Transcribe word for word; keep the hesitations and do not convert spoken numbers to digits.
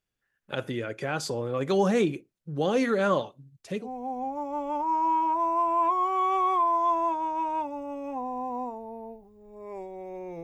at the uh, castle, and they're like, "Oh, hey, while you're out, take."